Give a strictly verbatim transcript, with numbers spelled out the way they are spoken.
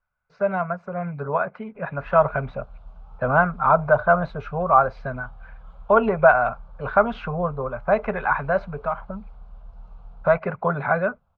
السنة مثلا دلوقتي احنا في شهر خمسة، تمام، عدى خمس شهور على السنة. قول لي بقى الخمس شهور دول، فاكر الأحداث بتاعهم؟ فاكر كل حاجة؟